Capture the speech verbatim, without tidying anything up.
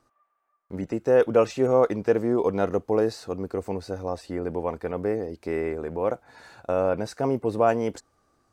Vítejte u dalšího interview od Nerdopolis. Od mikrofonu se hlásí Libovan Kenobi, a ká a. Libor. Dneska mý pozvání